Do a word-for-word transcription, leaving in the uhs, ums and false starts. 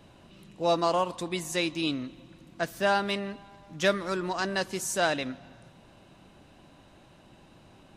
ومررت بالزيدين. الثامن جمع المؤنث السالم.